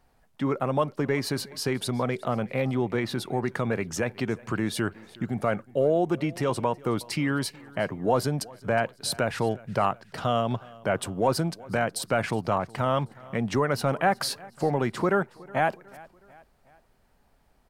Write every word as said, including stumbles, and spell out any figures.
Do it on a monthly basis, save some money on an annual basis, or become an executive producer. You can find all the details about those tiers at wasn't that special dot com. That's wasn't that special dot com. And join us on X, formerly Twitter, at